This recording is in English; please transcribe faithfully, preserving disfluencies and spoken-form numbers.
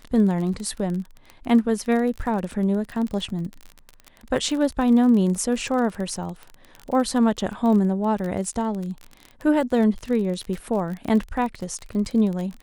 been learning to swim, and was very proud of her new accomplishment. But she was by no means so sure of herself, or so much at home in the water as Dolly, who had learned three years before, and practiced continually.